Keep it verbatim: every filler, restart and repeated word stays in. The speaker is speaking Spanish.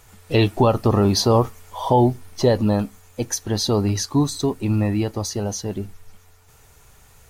El cuarto revisor, Hugh Jackman, expresó disgusto inmediato hacia la serie.